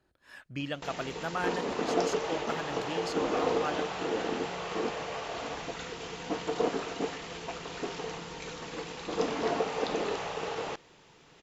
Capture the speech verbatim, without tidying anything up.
Bilang kapalit naman, susuportahan ng Greens ang pamapalang